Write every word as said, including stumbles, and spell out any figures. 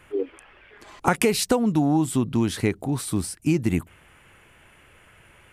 A questão do uso dos recursos hídricos